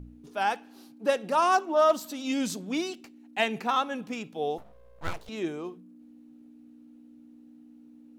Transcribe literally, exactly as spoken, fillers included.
the fact that God loves to use weak and common people like you